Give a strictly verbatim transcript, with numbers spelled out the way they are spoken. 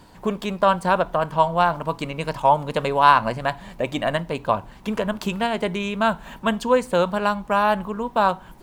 คุณกินตอนเช้าแบบตอนท้องว่างนะพอกินอันนี้ก็ท้องมันก็จะไม่ว่างแล้วใช่ไหมแต่กินอันนั้นไปก่อนกินกับน้ำขิงน่าจะดีมากมันช่วยเสริมพลังปราณคุณรู้เปล่า